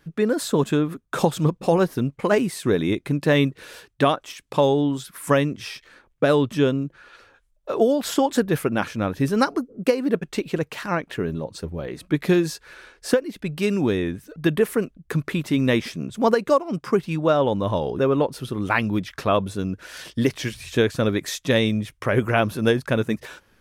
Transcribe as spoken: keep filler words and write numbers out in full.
been a sort of cosmopolitan place, really. It contained Dutch, Poles, French, Belgian, all sorts of different nationalities. And that gave it a particular character in lots of ways, because certainly to begin with, the different competing nations, well, they got on pretty well on the whole. There were lots of sort of language clubs and literature kind of exchange programs and those kind of things.